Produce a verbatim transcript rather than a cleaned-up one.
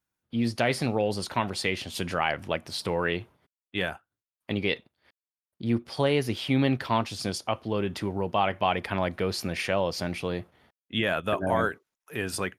use dice and rolls as conversations to drive like the story. Yeah. And you get you play as a human consciousness uploaded to a robotic body, kind of like Ghost in the Shell, essentially. Yeah, the and, art is like